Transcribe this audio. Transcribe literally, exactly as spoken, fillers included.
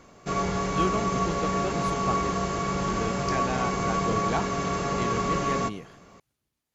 Deux langues autochtones sont parlées, le Kalaalleq et le Meriamnir.